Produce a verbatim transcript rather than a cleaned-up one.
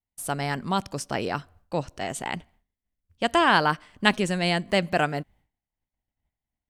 meidän matkustajia kohteeseen. Ja täällä näki se meidän temperamentti